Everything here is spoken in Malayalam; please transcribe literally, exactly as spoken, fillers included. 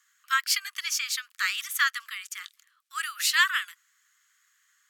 ഭക്ഷണത്തിന് ശേഷം തൈര് സാദം കഴിച്ചാൽ ഒരു ഉഷാറാണ്.